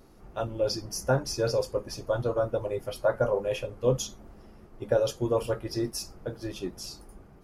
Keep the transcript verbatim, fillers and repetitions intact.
En les instàncies els participants hauran de manifestar que reuneixen tots i cadascun dels requisits exigits.